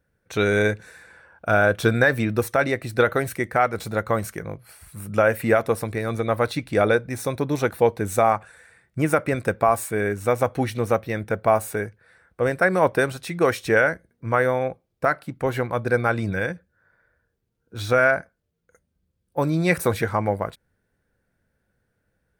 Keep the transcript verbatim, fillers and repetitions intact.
czy, e, czy Neville dostali jakieś drakońskie kary, czy drakońskie, no, dla F I A to są pieniądze na waciki, ale są to duże kwoty za niezapięte pasy, za za późno zapięte pasy. Pamiętajmy o tym, że ci goście mają taki poziom adrenaliny, że oni nie chcą się hamować.